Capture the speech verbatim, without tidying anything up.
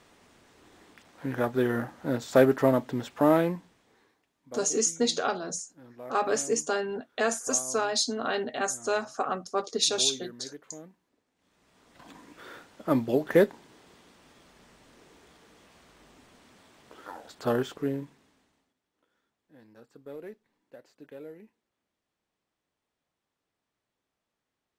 We have there uh, Cybertron Optimus Prime. Das ist nicht alles, aber es ist ein erstes Zeichen, ein erster verantwortlicher Schritt. Ein Bulkhead, Starscream, and that's about it. That's the gallery.